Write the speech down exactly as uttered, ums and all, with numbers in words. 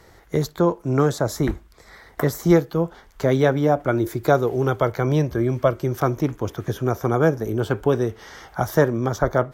Esto no es así. Es cierto que ahí había planificado un aparcamiento y un parque infantil, puesto que es una zona verde y no se puede hacer más